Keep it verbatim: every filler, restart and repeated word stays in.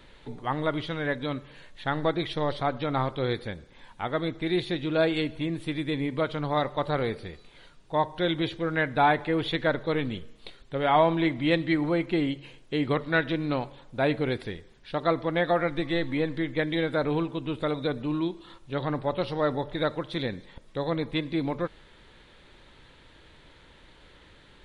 বাংলা ভিশনের একজন সাংবাদিক সহ সাতজন আহত হয়েছেন। আগামী তিরিশে জুলাই এই তিন সিটিতে নির্বাচন হওয়ার কথা রয়েছে। ককটেল বিস্ফোরণের দায় কেউ স্বীকার করেনি, তবে আওয়ামী লীগ বিএনপি উভয়কেই এই ঘটনার জন্য দায়ী করেছে। সকাল পৌনে এগারোটার দিকে বিএনপির কেন্দ্রীয় নেতা রুহুল কুদ্দুস তালুকদার দুলু যখন পথসভায় বক্তৃতা করছিলেন তখনই তিনটি মোটর